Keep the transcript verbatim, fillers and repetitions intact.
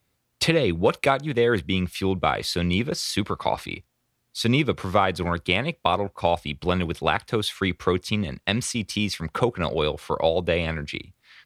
Today, What Got You There is being fueled by Soneva Super Coffee. Soneva provides an organic bottled coffee blended with lactose-free protein and M C Ts from coconut oil for all-day energy.